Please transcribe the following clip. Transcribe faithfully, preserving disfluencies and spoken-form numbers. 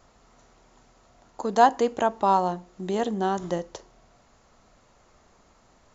куда ты пропала бернадетт